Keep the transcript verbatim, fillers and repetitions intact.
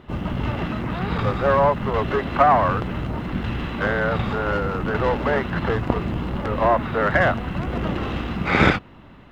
But they're also a big power, and uh, they don't make staples off their hands.